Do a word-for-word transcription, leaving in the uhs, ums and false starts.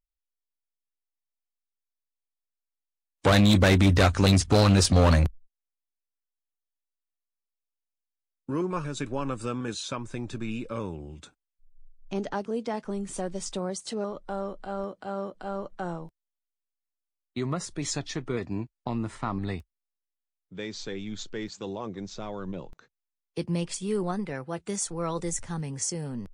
Why new baby ducklings born this morning? Rumor has it one of them is something to be old and ugly duckling, so the store's too oh oh oh oh oh oh. You must be such a burden on the family. They say you space the long and sour milk. It makes you wonder what this world is coming soon.